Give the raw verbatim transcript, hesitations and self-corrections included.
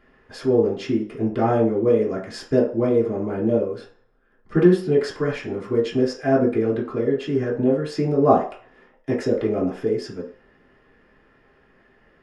A swollen cheek and dying away like a spent wave on my nose produced an expression of which Miss Abigail declared she had never seen the like, excepting on the face of it.